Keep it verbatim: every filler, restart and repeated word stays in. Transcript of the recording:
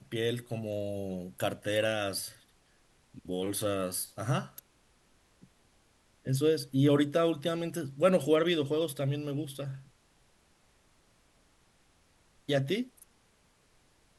piel como carteras, bolsas, ajá, eso es. Y ahorita últimamente, bueno, jugar videojuegos también me gusta. ¿Y a ti?